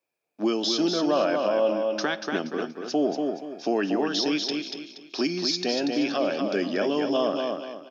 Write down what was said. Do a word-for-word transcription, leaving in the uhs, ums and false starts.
will soon arrive on track number four. For your safety, please stand behind the yellow line.